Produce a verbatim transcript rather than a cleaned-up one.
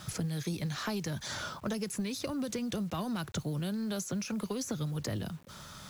Raffinerie in Heide. Und da geht es nicht unbedingt um Baumarktdrohnen, das sind schon größere Modelle.